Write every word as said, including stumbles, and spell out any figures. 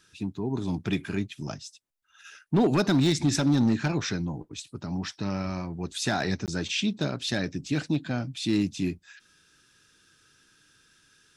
каким-то образом прикрыть власть. Ну, в этом есть, несомненно, и хорошая новость, потому что вот вся эта защита, вся эта техника, все эти